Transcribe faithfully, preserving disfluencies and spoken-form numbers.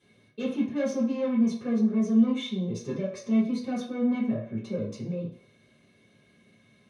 If you persevere in his present resolution, Mister Dexter, Eustace will never return to me.